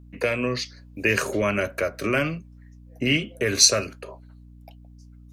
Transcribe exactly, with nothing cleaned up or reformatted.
de Juanacatlán y El Salto.